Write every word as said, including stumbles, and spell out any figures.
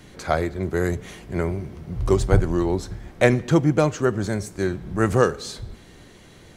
tight and very, you know, goes by the rules. And Toby Belch represents the reverse.